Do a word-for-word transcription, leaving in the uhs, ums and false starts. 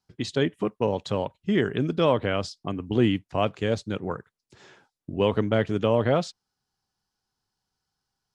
State football talk here in the Doghouse on the Believe Podcast Network. Welcome back to the Doghouse.